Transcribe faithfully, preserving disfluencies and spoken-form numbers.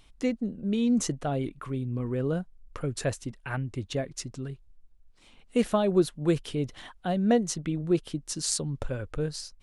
Didn't mean to dye it green, Marilla, protested Anne dejectedly. If I was wicked, I meant to be wicked to some purpose.